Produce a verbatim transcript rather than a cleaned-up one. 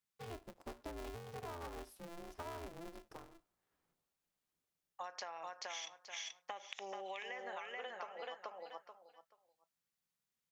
그것 때문에 힘들어할 수 있는 상황이 오니까. 맞아, 맞아, 맞아. 나도 원래는 안 그랬던 거 같던 거 같던 거 같던 거.